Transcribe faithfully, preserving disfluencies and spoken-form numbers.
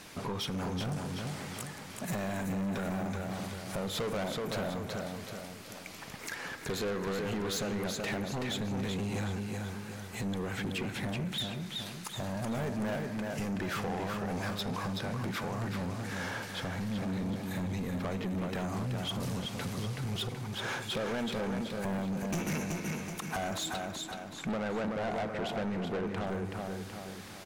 Gautamanda, and uh, uh, so that because uh, he was setting up temples in the uh, in the refugee camps, uh, and I had met him before and had some contact before, and so I, and, and he invited me down. So I was took a look at him. So I went and um, asked when I went back after spending a bit of time.